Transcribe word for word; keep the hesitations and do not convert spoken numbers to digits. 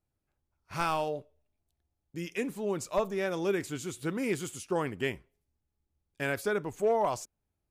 how the influence of the analytics is just, to me, is just destroying the game. And I've said it before, I'll